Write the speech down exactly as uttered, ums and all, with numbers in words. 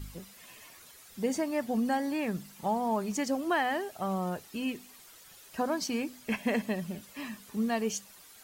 네. 내 생의 봄날님, 어, 이제 정말, 어, 이 결혼식, 봄날의 시,